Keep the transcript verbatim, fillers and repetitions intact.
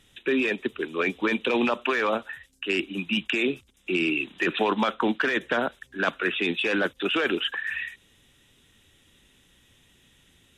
expediente pues no encuentra una prueba que indique eh, de forma concreta la presencia de lactosueros.